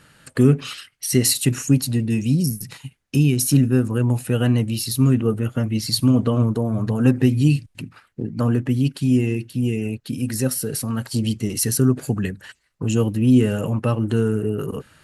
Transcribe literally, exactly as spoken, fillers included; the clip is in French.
que c'est c'est une fuite de devises. Et s'il veut vraiment faire un investissement, il doit faire un investissement dans, dans, dans le pays, dans le pays qui, est- qui, est- qui exerce son activité. C'est ça le problème. Aujourd'hui, euh, on parle de